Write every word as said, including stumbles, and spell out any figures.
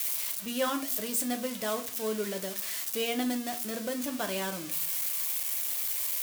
Beyond reasonable doubt പോലുള്ളത് വേണമെന്ന് നിർബന്ധം പറയാറുണ്ട്.